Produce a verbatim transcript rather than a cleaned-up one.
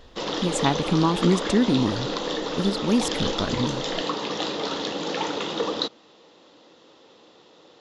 He has had to come off in his dirty one, with his waistcoat buttoned up.